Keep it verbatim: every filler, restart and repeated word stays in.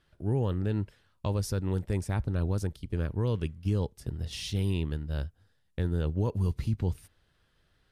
rule. And then all of a sudden when things happened, I wasn't keeping that rule, the guilt and the shame and the, and the, what will people think?